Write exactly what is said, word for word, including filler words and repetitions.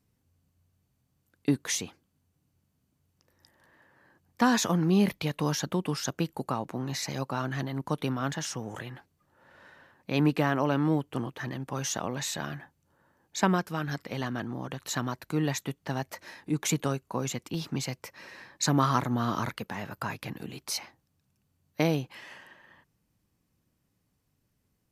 Yksi. Taas on Mirtja tuossa tutussa pikkukaupungissa, joka on hänen kotimaansa suurin. Ei mikään ole muuttunut hänen poissa ollessaan. Samat vanhat elämänmuodot, samat kyllästyttävät, yksitoikkoiset ihmiset, sama harmaa arkipäivä kaiken ylitse. Ei.